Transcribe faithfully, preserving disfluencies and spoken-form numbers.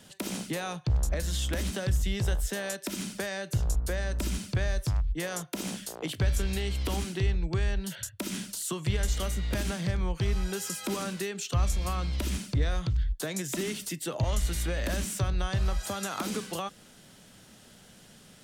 Ja, es ist schlechter als dieser Z. Bad, bad, bad, ja. Yeah. Ich bettel nicht um den Win. So wie ein Straßenpenner, Hämorrhoiden listest du an dem Straßenrand. Ja, yeah. Dein Gesicht sieht so aus, als wäre es an einer Pfanne angebracht.